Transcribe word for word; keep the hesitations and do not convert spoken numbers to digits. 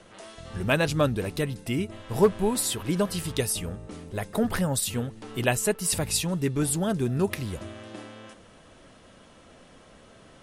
Le management de la qualité repose sur l'identification, la compréhension et la satisfaction des besoins de nos clients.